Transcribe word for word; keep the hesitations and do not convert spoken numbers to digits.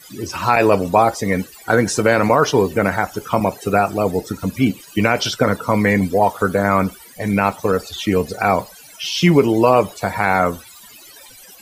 is high level boxing. And I think Savannah Marshall is going to have to come up to that level to compete. You're not just going to come in, walk her down, and knock Claressa Shields out. She would love to have